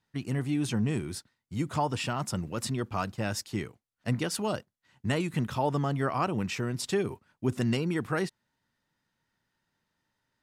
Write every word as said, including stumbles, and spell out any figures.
interviews, or news, you call the shots on what's in your podcast queue. And guess what? Now you can call them on your auto insurance too with the Name Your Price.